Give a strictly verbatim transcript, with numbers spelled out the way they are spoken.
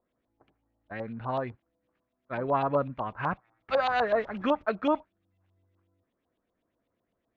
Đèn thôi. Lại qua bên tòa tháp. Ê, ê, ê, ăn cướp, ăn cướp.